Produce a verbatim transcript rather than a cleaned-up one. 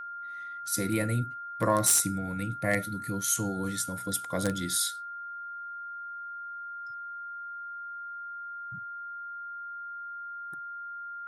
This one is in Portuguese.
Seria nem próximo, nem perto do que eu sou hoje se não fosse por causa disso.